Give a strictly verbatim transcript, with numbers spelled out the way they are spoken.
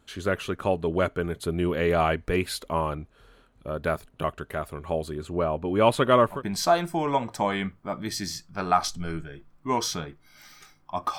She's actually called The Weapon. It's a new A I based on uh, Doctor Catherine Halsey as well. But we also got our... I've been saying for a long time that this is the last movie. We'll see. I